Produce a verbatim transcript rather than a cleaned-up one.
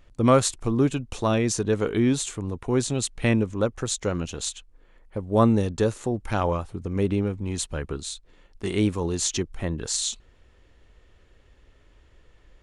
The most polluted plays that ever oozed from the poisonous pen of leprous dramatist have won their deathful power through the medium of newspapers. The evil is stupendous.